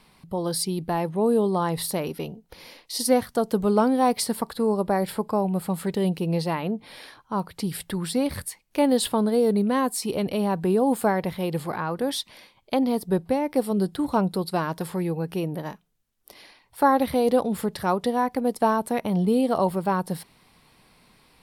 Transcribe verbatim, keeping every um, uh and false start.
policy bij Royal Life Saving. Ze zegt dat de belangrijkste factoren bij het voorkomen van verdrinkingen zijn actief toezicht, kennis van reanimatie en E H B O-vaardigheden voor ouders en het beperken van de toegang tot water voor jonge kinderen. Vaardigheden om vertrouwd te raken met water en leren over water